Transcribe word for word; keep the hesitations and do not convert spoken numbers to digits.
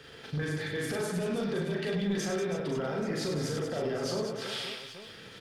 ¿Me estás dando a entender que a mí me sale natural eso de ser payaso?